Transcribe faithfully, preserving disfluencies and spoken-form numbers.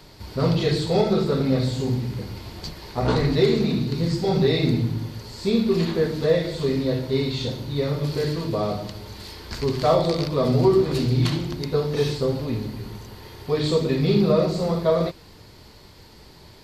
Não te escondas da minha súplica. Atendei-me e respondei-me. Sinto-me perplexo em minha queixa e ando perturbado, por causa do clamor do inimigo e da opressão do ímpio. Pois sobre mim lançam a calamidade.